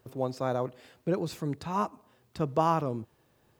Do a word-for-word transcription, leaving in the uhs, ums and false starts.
with one side, I would, but it was from top to bottom.